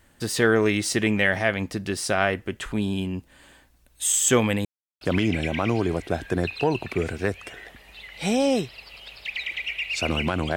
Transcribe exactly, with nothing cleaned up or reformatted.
necessarily sitting there having to decide between so many. Ja Miina ja Manu olivat lähteneet polkupyöräretkelle. Hei! Sanoi Manu